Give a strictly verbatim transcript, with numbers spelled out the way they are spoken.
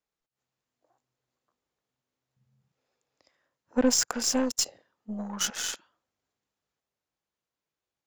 рассказать можешь